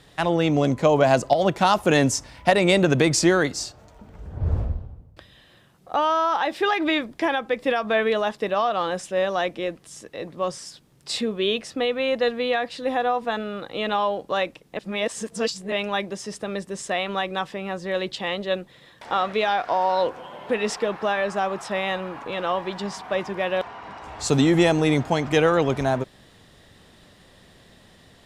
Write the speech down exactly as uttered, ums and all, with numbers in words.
Natalie Mlinkova has all the confidence heading into the big series. Uh, I feel like we've kind of picked it up where we left it out, honestly. Like it's, it was two weeks maybe that we actually had off, and you know, like if me it's such a thing, like the system is the same, like nothing has really changed, and uh, we are all pretty skilled players, I would say, and you know, we just play together. So the U V M leading point getter looking at